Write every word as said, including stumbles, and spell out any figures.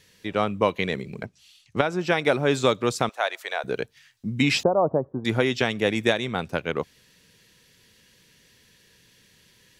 ایران باقی نمیمونه. وضع جنگل‌های زاگرس هم تعریفی نداره. بیشتر آتش‌سوزی‌های جنگلی در این منطقه رو